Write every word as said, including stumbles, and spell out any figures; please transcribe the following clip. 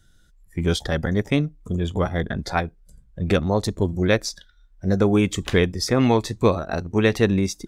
If you just type anything, you just go ahead and type and get multiple bullets. Another way to create the same multiple as bulleted list